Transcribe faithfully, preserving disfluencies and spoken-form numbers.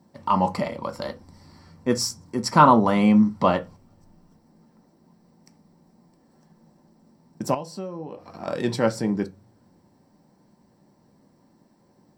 I'm okay with it. It's it's kind of lame, but it's also uh, interesting that